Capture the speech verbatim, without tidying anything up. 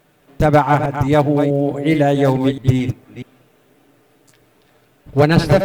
اتبع هديه إلى يوم الدين. ونستفيد